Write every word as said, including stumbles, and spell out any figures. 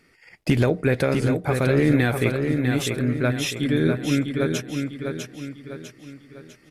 Die Laubblätter die sind parallelnervig und nicht in Blattstiel und Blatt.